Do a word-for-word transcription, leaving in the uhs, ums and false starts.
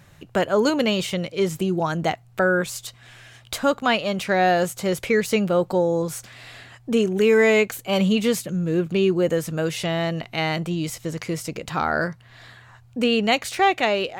But Illumination is the one that first took my interest, his piercing vocals, the lyrics, and he just moved me with his emotion and the use of his acoustic guitar. The next track I